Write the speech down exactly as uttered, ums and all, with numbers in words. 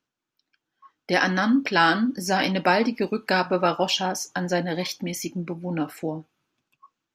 Der Annan-Plan sah eine baldige Rückgabe Varoshas an seine rechtmäßigen Bewohner vor.